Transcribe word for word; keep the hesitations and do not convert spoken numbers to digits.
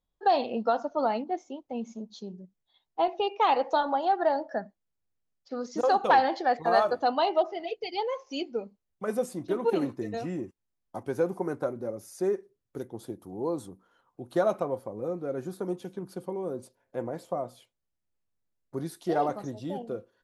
Bem, igual você falou, ainda assim tem sentido. É porque, cara, tua mãe é branca. Tipo, se Não, seu pai então, não tivesse casado com a claro. tua mãe, você nem teria nascido. Mas assim, pelo Tipo que eu isso, entendeu? entendi, apesar do comentário dela ser preconceituoso, o que ela estava falando era justamente aquilo que você falou antes. É mais fácil. Por isso que Sim, ela com certeza. acredita